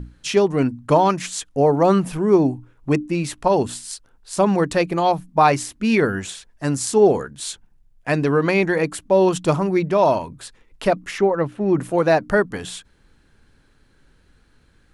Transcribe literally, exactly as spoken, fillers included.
children gone or run through with these posts. Some were taken off by spears and swords, and the remainder exposed to hungry dogs, kept short of food for that purpose.